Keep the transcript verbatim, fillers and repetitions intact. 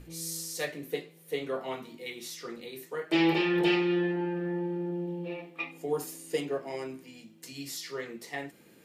second fi finger on the A string eighth fret, fourth finger on the D string tenth,